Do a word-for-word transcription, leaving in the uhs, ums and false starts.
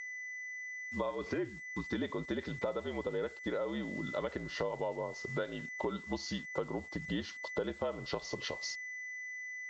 ما قلت لك قلت لك قلت لك البتاع ده فيه متغيرات كتير قوي، والاماكن مش شبه بعضها صدقني. كل بصي تجربه الجيش مختلفه من شخص لشخص.